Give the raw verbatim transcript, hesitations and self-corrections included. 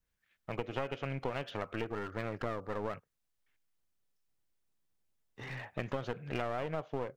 Aunque tú sabes que son inconexas las películas al fin y al cabo, pero bueno. Entonces, la vaina fue